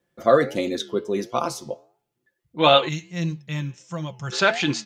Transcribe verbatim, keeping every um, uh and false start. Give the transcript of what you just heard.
hurricane as quickly as possible. Well, and and from a perception